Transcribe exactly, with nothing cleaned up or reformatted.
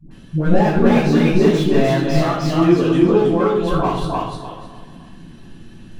For that reason, this man sought to do as little work as possible.